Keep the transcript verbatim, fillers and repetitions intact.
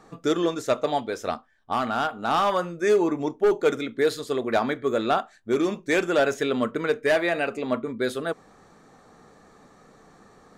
தெருவில் வந்து சத்தமாக பேசுகிறான். ஆனால் நான் வந்து ஒரு முற்போக்கு கருத்தில் பேச சொல்லக்கூடிய அமைப்புகள்லாம் வெறும் தேர்தல் அரசியலில் மட்டுமே இல்லை, தேவையான இடத்துல மட்டும் பேசணும்.